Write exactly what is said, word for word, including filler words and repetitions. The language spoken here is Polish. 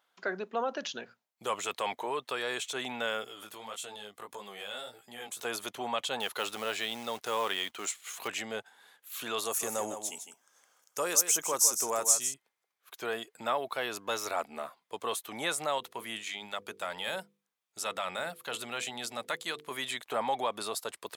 dyplomatycznych. Dobrze, Tomku, to ja jeszcze inne wytłumaczenie proponuję. Nie wiem, czy to jest wytłumaczenie, w każdym razie inną teorię i tu już wchodzimy w filozofię nauki. nauki. To jest, to jest przykład, przykład sytuacji, sytuacji, w której nauka jest bezradna. Po prostu nie zna odpowiedzi na pytanie zadane, w każdym razie nie zna takiej odpowiedzi, która mogłaby zostać